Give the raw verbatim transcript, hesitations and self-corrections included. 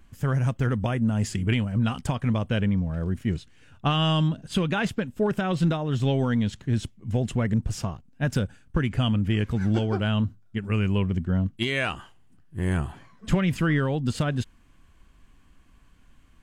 threat out there to Biden, I see. But anyway, I'm not talking about that anymore. I refuse. Um, so a guy spent four thousand dollars lowering his, his Volkswagen Passat. That's a pretty common vehicle to lower down, get really low to the ground. Yeah, yeah. twenty-three-year-old decided to